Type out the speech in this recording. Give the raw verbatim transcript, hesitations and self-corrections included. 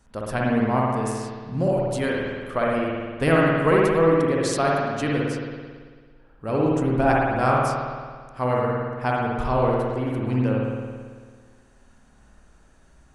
D'Artagnan remarked this. "Mordieu!" cried he, "they are in a great hurry to get a sight of the gibbet." Raoul drew back without, however, having the power to leave the window.